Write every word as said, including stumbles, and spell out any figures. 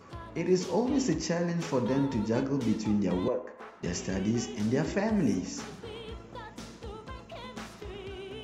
It is always a challenge for them to juggle between their work, their studies, and their families.